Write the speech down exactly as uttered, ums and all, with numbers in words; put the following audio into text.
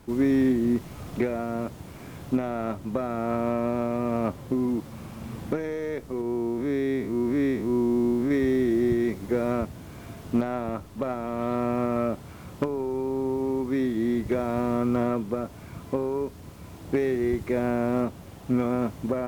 we ga na ba hu we hu we we we ga na ba hu we ga na ba hu we ga na ba